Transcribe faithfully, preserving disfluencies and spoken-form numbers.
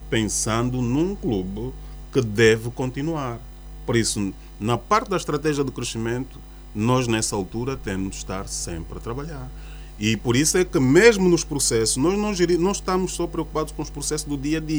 pensando num clube que deve continuar. Por isso, na parte da estratégia de crescimento, nós nessa altura temos de estar sempre a trabalhar. E por isso é que mesmo nos processos, nós não, nós estamos só preocupados com os processos do dia a dia.